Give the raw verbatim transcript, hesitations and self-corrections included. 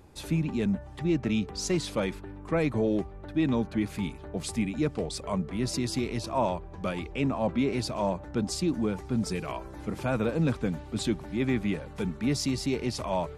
vier een twee drie ses vyf Craig Hall twee nul twee vier of stuur 'n e-pos aan b c c s a by n a b s a punt co punt z a. Vir verdere inligting besoek w w w punt b c c s a